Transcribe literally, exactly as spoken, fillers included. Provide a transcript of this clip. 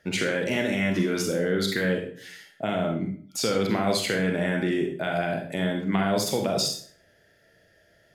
and Trey, and Andy was there. It was great. Um, so it was Miles, Trey, and Andy, uh, and Miles told us